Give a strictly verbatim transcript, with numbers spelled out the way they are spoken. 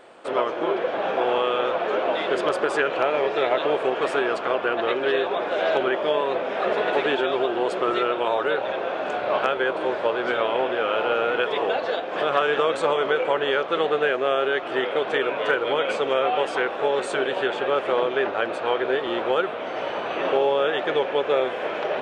Som jeg har vært på. Og det som er spesielt her er at her kommer folk og sier jeg skal ha den ølen. Vi kommer ikke å, å virre eller holde og spørre hva har du. Her vet folk hva de vil ha, og de er rett på. Her i dag så har vi med et par nyheter, og den ene er Krik og Telemark, som er basert på sure kirsebær fra Lindheimshagene i Gvarv. Og ikke nok med at det er